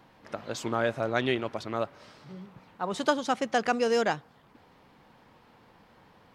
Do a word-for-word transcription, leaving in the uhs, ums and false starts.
Es una vez al año y no pasa nada. ¿A vosotros os afecta el cambio de hora?